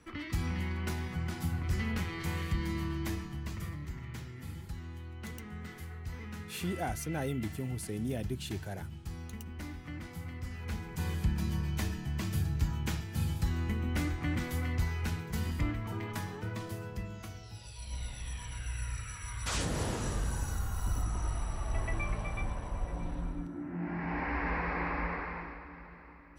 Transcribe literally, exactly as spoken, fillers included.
Shi'a suna yin bikin Hussainiya duk shekara.